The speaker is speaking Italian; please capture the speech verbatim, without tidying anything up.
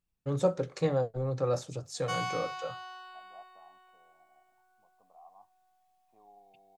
Non so perché mi è venuta l'associazione a Giorgia. Eh, Giorgia è anche molto brava, più